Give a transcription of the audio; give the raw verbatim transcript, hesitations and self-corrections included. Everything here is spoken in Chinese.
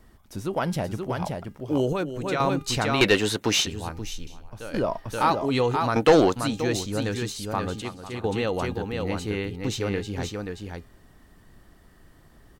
只是玩起来就不好，玩起来就不好。我会比较强烈的就是不喜欢，不喜欢。是哦，啊，我有蛮多我自己觉得喜欢的游戏，反而结果没有玩，结果没有玩那些不喜欢的游戏，还喜欢的游戏还